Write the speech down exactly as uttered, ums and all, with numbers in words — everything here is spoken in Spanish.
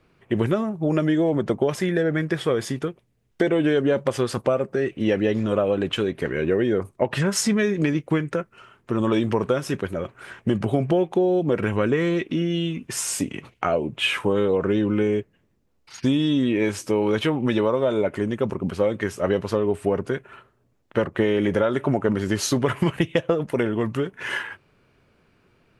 Y pues nada, un amigo me tocó así levemente suavecito, pero yo ya había pasado esa parte y había ignorado el hecho de que había llovido. O quizás sí me, me di cuenta, pero no le di importancia y pues nada. Me empujó un poco, me resbalé y sí, ouch, fue horrible. Sí, esto, de hecho me llevaron a la clínica porque pensaban que había pasado algo fuerte, porque literal es como que me sentí súper mareado por el golpe.